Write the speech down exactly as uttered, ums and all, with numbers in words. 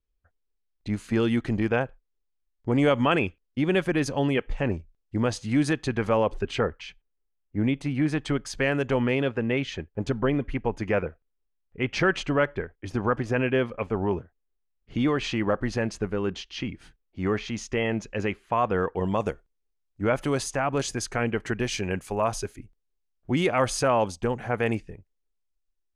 Do you feel you can do that? When you have money, even if it is only a penny, you must use it to develop the church. You need to use it to expand the domain of the nation and to bring the people together. A church director is the representative of the ruler. He or she represents the village chief. He or she stands as a father or mother. You have to establish this kind of tradition and philosophy. We ourselves don't have anything.